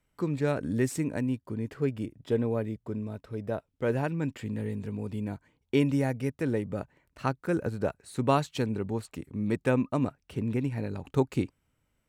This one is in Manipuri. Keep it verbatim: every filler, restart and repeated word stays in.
ꯀꯨꯝꯖꯥ ꯂꯤꯁꯤꯡ ꯑꯅꯤ ꯀꯨꯟꯅꯤꯊꯣꯏꯒꯤ ꯖꯅꯨꯋꯥꯔꯤ ꯀꯨꯟꯃꯥꯊꯣꯏꯗ ꯄ꯭ꯔꯙꯥꯟ ꯃꯟꯇ꯭ꯔꯤ ꯅꯔꯦꯟꯗ꯭ꯔ ꯃꯣꯗꯤꯅ ꯏꯟꯗꯤꯌꯥ ꯒꯦꯠꯇ ꯂꯩꯕ ꯊꯥꯀꯜ ꯑꯗꯨꯗ ꯁꯨꯚꯥꯁ ꯆꯟꯗ꯭ꯔ ꯕꯣꯁꯀꯤ ꯃꯤꯇꯝ ꯑꯃ ꯈꯤꯟꯒꯅꯤ ꯍꯥꯏꯅ ꯂꯥꯎꯊꯣꯛꯈꯤ꯫